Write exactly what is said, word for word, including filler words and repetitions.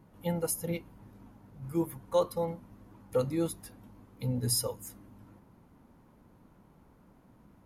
industry gove cotton produced in the south.